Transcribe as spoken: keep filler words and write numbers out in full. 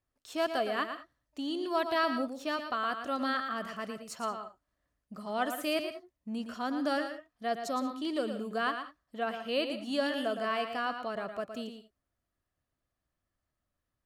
मुख्यतया तिनवटा मुख्य पात्रमा आधारित छ, घरशेर, निखन्दर र चम्किलो लुगा र हेडगियर लगाएका परपति।